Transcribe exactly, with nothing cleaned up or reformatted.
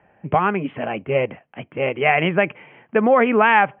Bonnie said, I did. I did. Yeah. And he's like, the more he laughed,